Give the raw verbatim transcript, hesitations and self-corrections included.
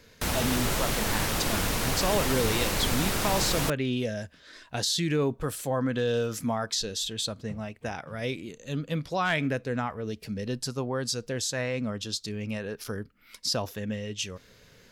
a new fucking hat. That's all it really is. When you call somebody a, a pseudo-performative Marxist or something like that, right? Im- implying that they're not really committed to the words that they're saying or just doing it for self-image or